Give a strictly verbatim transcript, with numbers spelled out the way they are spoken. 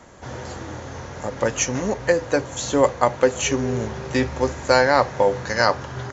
а почему это все а почему ты поцарапал краб